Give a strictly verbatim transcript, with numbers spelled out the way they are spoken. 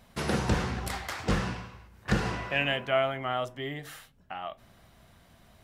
Internet darling Miles B, out.